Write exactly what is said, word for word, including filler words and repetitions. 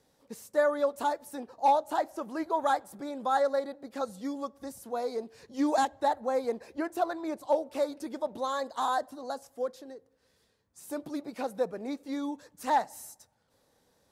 stereotypes and all types of legal rights being violated because you look this way and you act that way, and you're telling me it's okay to give a blind eye to the less fortunate simply because they're beneath you? Test.